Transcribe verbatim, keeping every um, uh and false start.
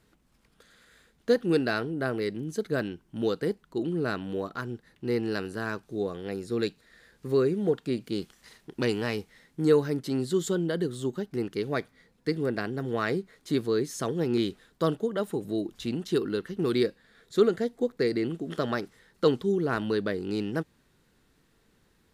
Tết Nguyên đán đang đến rất gần, mùa Tết cũng là mùa ăn nên làm ra của ngành du lịch. Với một kỳ nghỉ bảy ngày, nhiều hành trình du xuân đã được du khách lên kế hoạch. Tết Nguyên đán năm ngoái, chỉ với sáu ngày nghỉ, toàn quốc đã phục vụ chín triệu lượt khách nội địa. Số lượng khách quốc tế đến cũng tăng mạnh, tổng thu là mười bảy nghìn năm trăm